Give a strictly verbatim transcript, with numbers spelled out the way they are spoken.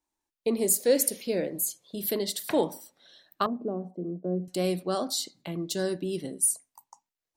In his first appearance, he finished fourth, outlasting both Dave Welch and Joe Beavers.